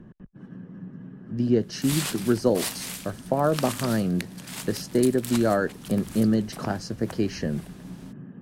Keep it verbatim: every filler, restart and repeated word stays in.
The achieved results are far behind the state of the art in image classification.